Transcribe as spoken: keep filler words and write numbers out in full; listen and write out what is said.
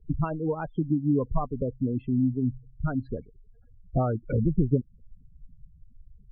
time it will actually give you a proper destination using time schedule. All right, uh, this is going